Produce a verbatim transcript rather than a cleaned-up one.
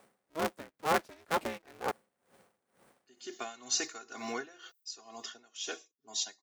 L'équipe a annoncé que Adam Mueller sera l'entraîneur-chef, l'ancien